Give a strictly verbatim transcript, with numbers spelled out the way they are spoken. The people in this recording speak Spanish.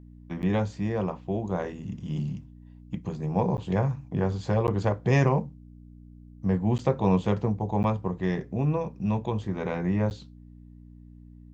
vivir así a la fuga y, y, y pues ni modos, ya, ya sea lo que sea, pero me gusta conocerte un poco más porque uno, no considerarías